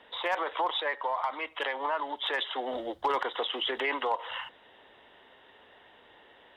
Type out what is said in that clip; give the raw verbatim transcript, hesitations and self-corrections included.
serve forse ecco, a mettere una luce su quello che sta succedendo